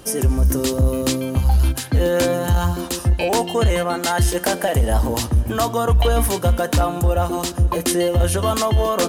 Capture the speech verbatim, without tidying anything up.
ziri muto okureba nashika kariraho nogora kwevuga katamburaho etse bajuba noboro